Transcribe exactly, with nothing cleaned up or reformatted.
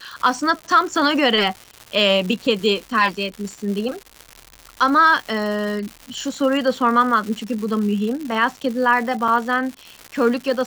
Aslında tam sana göre e, bir kedi tercih etmişsin diyeyim. Ama e, şu soruyu da sormam lazım çünkü bu da mühim. Beyaz kedilerde bazen körlük ya da